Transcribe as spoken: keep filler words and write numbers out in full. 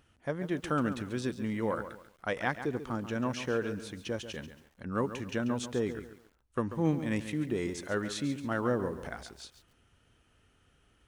Having determined to visit New York, I acted upon General Sheridan's suggestion and wrote to General Stager, from whom in a few days I received my railroad passes.